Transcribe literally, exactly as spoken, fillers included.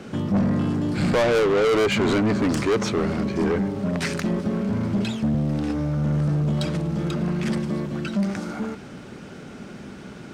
fire roadish as anything gets around here.